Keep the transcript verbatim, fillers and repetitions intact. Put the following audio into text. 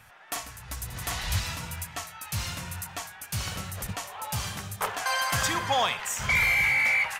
Two points.